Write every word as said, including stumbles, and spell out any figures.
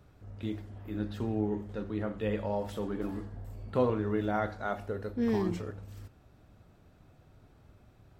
gig in the tour that we have day off, so we can re- totally relax after the mm. concert.